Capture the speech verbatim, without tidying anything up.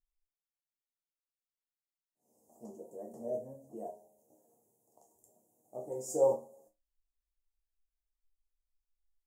Right? Mm-hmm. Yeah. Okay, so